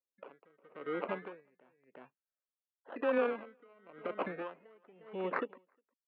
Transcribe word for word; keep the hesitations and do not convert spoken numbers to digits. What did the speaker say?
감성소설을 선보입니다. 십 여 년을 함께한 남자친구와 헤어진 후